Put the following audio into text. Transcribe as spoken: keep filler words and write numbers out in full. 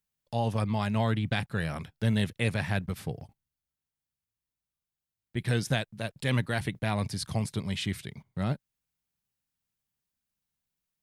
of a minority background than they've ever had before. Because that, that demographic balance is constantly shifting, right?